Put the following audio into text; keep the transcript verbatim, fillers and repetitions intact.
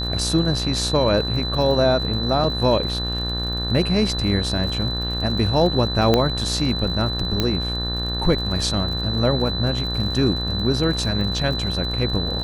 As soon as he saw it, he called out in loud voice, "Make haste here, Sancho, and behold what thou art to see but not to believe. Quick, my son, and learn what magic can do, and wizards and enchanters are capable